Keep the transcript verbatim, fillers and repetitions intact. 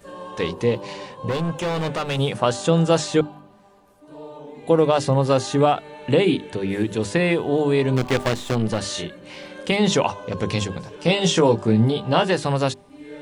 ていて、勉強のためにファッション雑誌を、ところがその雑誌はレイという女性 オーエル 向けファッション雑誌。賢章、あ、やっぱり賢章くんだ。賢章くんになぜその雑誌